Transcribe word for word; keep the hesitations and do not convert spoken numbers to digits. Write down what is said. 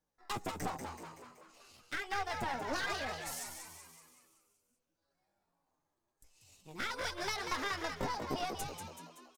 ethical. I know that they're liars. And I wouldn't let them behind the pulpit.